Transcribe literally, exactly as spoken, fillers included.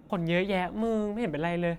คนเยอะแยะมึงไม่เห็นเป็นไรเลย